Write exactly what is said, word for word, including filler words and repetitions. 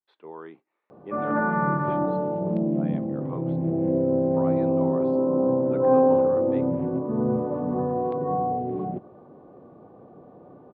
story in their languages. I am your host, Brian Norris, the co-owner of Make.